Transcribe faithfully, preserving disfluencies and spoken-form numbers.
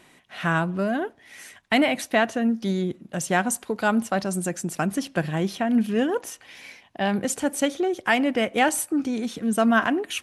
habe eine Expertin, die das Jahresprogramm zwanzig sechsundzwanzig bereichern wird. Ähm, ist tatsächlich eine der ersten, die ich im Sommer angesprochen